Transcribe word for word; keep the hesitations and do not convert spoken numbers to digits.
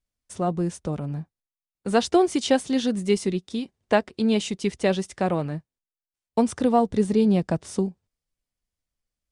Слабые стороны. За что он сейчас лежит здесь у реки, так и не ощутив тяжесть короны? Он скрывал презрение к отцу,